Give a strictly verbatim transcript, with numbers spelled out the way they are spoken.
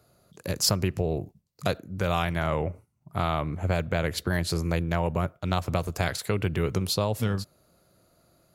some people uh, that I know um, have had bad experiences, and they know about enough about the tax code to do it themselves. They're